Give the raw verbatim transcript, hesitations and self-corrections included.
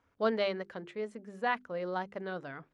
One day in the country is exactly like another.